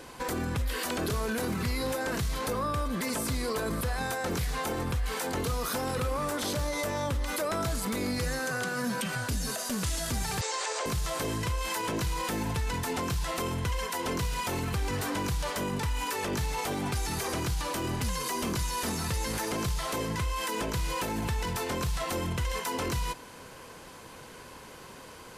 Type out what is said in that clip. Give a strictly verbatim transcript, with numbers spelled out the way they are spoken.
То любила, то бесила так, то хорошая, то змея.